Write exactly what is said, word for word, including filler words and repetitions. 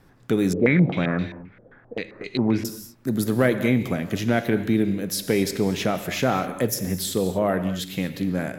Billy's game plan, it, it was it was the right game plan because you're not going to beat him at space going shot for shot. Edson hits so hard, you just can't do that.